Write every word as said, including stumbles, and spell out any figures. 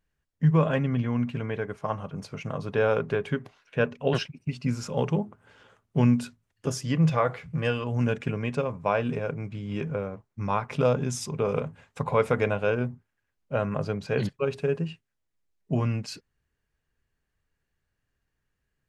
über eine Million Kilometer gefahren hat inzwischen. Also der, der Typ fährt ausschließlich dieses Auto und das jeden Tag mehrere hundert Kilometer, weil er irgendwie äh, Makler ist oder Verkäufer generell, ähm, also im Sales-Bereich tätig. Und